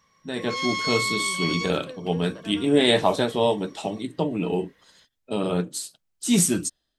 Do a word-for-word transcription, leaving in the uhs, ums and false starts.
那个顾客是谁的，我们因因为好像说我们同一栋楼，呃，即使